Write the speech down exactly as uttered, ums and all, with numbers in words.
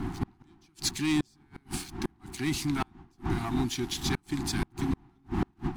Wirtschaftskrise, Thema Griechenland. Wir haben uns jetzt sehr viel Zeit genommen,